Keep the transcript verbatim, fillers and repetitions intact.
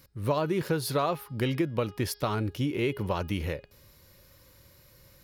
وادی خنژراف گلگت بلتستان کی ایک وادی ہے۔